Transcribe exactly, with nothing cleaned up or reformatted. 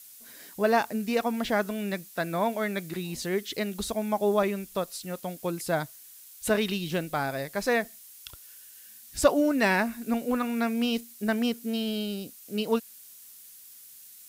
wala, hindi ako masyadong nagtanong or nag-research and gusto kong makuha yung thoughts nyo tungkol sa sa religion, pare. Kasi sa una, nung unang na-meet, na-meet ni, ni